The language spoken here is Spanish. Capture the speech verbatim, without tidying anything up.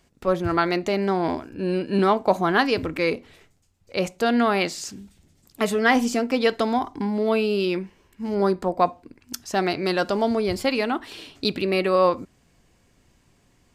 pues normalmente no, no cojo a nadie, porque esto no es... Es una decisión que yo tomo muy, muy poco a... O sea, me, me lo tomo muy en serio, ¿no? Y primero